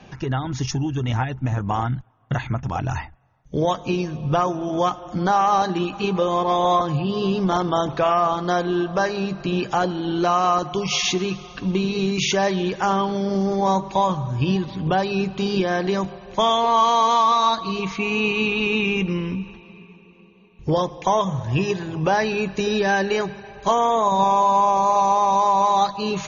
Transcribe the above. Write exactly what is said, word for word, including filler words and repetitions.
के नाम से शुरू जो निहायत मेहरबान रहमत वाला है। वइज़ बव्वअना लिइब्राहीम मकानल बैति अल्ला तुश्रिक बी शैअन व तह्हिर बैतिय लित्ताइफीन व तह्हिर बैतिय लित्ताइफीन